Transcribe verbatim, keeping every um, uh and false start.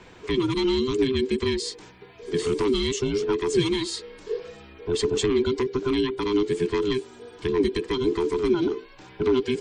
Verano dos mil veintitrés. Disfrutando de sus vacaciones. O se pusieron en contacto con ella para notificarle que le han detectado un cáncer de mama.